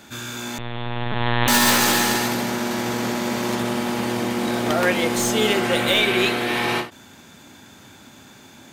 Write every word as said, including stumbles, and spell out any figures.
I've already exceeded the eighty.